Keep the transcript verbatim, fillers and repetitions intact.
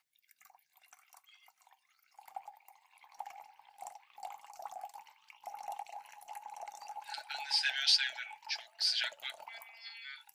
Ben de seviyor sayılırım. Çok sıcak bakmıyorum ama